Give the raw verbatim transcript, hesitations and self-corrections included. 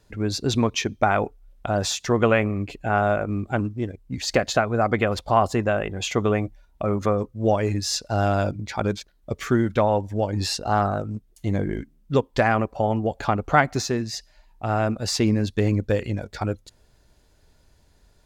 It was as much about uh, struggling, um, and you know, you've sketched out with Abigail's party there, you know, struggling over what is um, kind of approved of, what is um, you know, looked down upon, what kind of practices um, are seen as being a bit, you know, kind of